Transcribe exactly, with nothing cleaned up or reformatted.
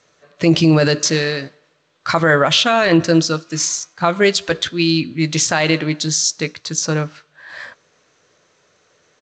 thinking whether to cover Russia in terms of this coverage, but we, we decided we just stick to sort of